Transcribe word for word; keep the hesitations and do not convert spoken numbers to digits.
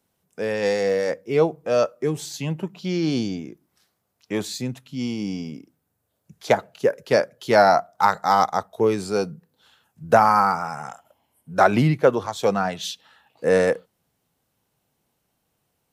É, eu, eu sinto que eu sinto que que a, que a, que a, a, a coisa da, da lírica do Racionais é,